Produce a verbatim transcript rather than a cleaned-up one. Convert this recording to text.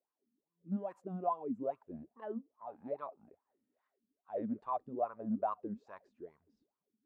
No, it's not always like that. I, I don't. I haven't talked to a lot of men about their sex dreams.